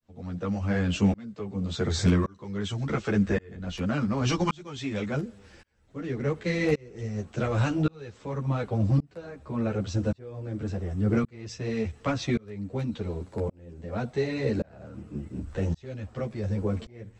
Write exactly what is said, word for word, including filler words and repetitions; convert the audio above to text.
comentamos en su momento cuando se celebró el Congreso, es un referente nacional, ¿no? ¿Eso cómo se consigue, alcalde? Bueno, yo creo que eh, trabajando de forma conjunta con la representación empresarial. Yo creo que ese espacio de encuentro con el debate, las tensiones propias de cualquier